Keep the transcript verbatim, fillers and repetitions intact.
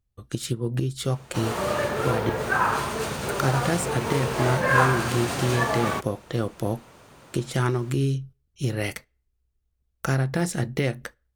kicibogi cok ki kodi karatas adek ma rangigi tye te opok te opok kicanogi i rek. Karatas adek